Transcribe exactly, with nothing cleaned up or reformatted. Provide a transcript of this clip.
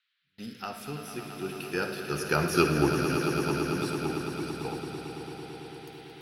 Die A vierzig durchquert das ganze Ruhrgebiet.